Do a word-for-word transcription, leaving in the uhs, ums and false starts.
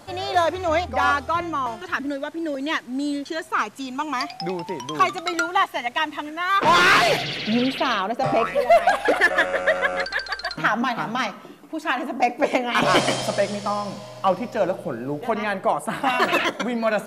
นี่เลยพี่นุ้ยดาก้อนมอลจะถามพี่นุ้ยว่าพี่นุ้ยเนี่ยมีเชื้อสายจีนบ้างไหมดูสิดูใครจะไปรู้ล่ะศัลยกรรมทางหน้าว้ายมีสาวในสเปคเป็นยังไงถามใหม่ถามใหม่ผู้ชายในสเปคเป็นยังไงสเปคไม่ต้องเอาที่เจอแล้วขนลุกคนงานก่อสร้างวินมอเตอร์